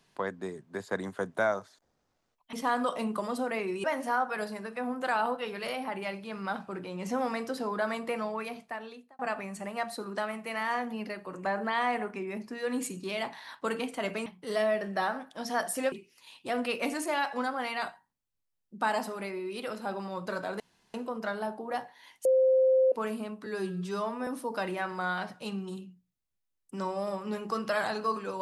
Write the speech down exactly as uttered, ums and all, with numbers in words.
pues de, de ser infectados. Pensando en cómo sobrevivir. He pensado, pero siento que es un trabajo que yo le dejaría a alguien más, porque en ese momento seguramente no voy a estar lista para pensar en absolutamente nada, ni recordar nada de lo que yo estudio, ni siquiera, porque estaré pensando, la verdad, o sea, sí lo... Y aunque esa sea una manera para sobrevivir, o sea, como tratar de encontrar la cura, por ejemplo, yo me enfocaría más en mí, no, no encontrar algo global.